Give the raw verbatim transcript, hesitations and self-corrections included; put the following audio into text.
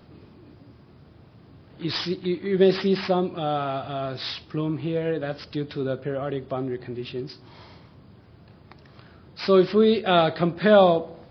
You see, you, you may see some uh, uh, plume here. That's due to the periodic boundary conditions. So if we uh, compare